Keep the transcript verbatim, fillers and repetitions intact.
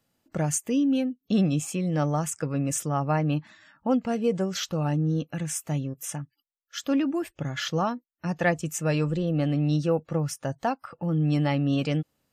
Простыми и не сильно ласковыми словами он поведал, что они расстаются, что любовь прошла, а тратить свое время на нее просто так он не намерен,